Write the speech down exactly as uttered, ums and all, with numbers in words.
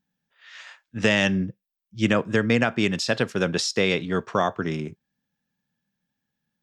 then, you know, there may not be an incentive for them to stay at your property